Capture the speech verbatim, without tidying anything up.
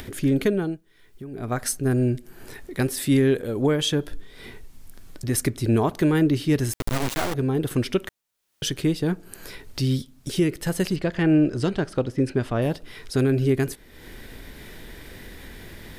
mit vielen Kindern, jungen Erwachsenen, ganz viel äh, Worship. Es gibt die Nordgemeinde hier, das ist die parochiale Gemeinde von Stuttgart, Kirche, die hier tatsächlich gar keinen Sonntagsgottesdienst mehr feiert, sondern hier ganz